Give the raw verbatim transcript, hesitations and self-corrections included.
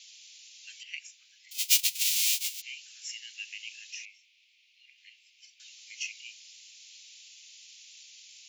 tax on the net being considered by many countries. That's a bit tricky.